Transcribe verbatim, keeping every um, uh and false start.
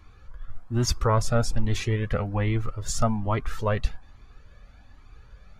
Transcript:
This process initiated a wave of some white flight.